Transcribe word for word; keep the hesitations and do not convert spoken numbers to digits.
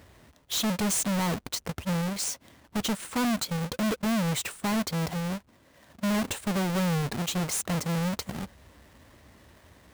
She disliked the place, which affronted and almost frightened her, not for the world would she have spent a night there.